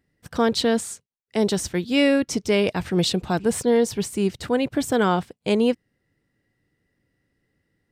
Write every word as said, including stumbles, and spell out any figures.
conscious. And just for you, today Affirmation Pod listeners receive twenty percent off any of